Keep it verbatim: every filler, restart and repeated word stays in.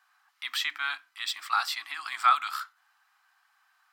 In principe is inflatie een heel eenvoudig